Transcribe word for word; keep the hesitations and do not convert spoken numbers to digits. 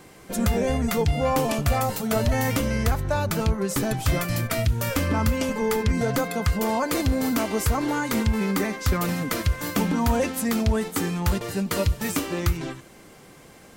Today we go pour water for your leg after the reception. Now me go be your doctor for honeymoon. I go summer you injection. We've been waiting, waiting, waiting for this day.